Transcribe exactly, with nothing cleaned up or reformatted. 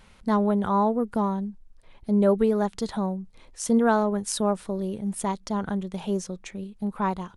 Now when all were gone, and nobody left at home, Cinderella went sorrowfully and sat down under the hazel tree and cried out.